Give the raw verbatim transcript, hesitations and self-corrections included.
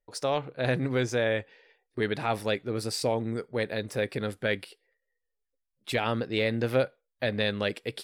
Rockstar, and was uh, we would have like there was a song that went into a kind of big jam at the end of it, and then like it